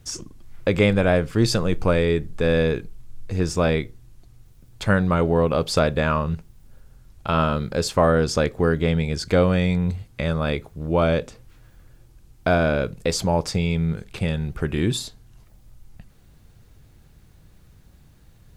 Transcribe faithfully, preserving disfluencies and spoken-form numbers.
a game that I've recently played that has like turned my world upside down um, as far as like where gaming is going and like what uh, a small team can produce.